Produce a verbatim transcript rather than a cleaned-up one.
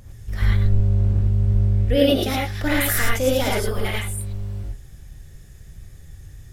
روی نیکر پر از خطه گز و گل است.